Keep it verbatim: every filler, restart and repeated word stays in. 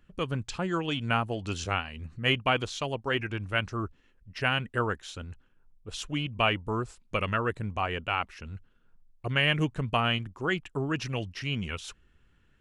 of entirely novel design made by the celebrated inventor John Ericsson, a Swede by birth but American by adoption, a man who combined great original genius